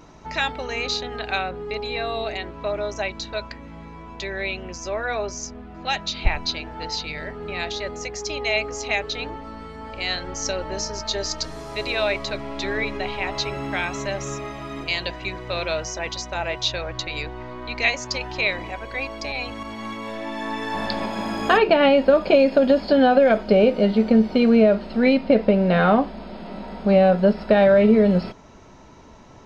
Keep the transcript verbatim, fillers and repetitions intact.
compilation of video and photos I took during Zorro's clutch hatching this year. Yeah, she had sixteen eggs hatching, and so this is just video I took during the hatching process and a few photos, so I just thought I'd show it to you. You guys take care. Have a great day. Hi guys, okay, so just another update. As you can see, we have three pipping now. We have this guy right here in the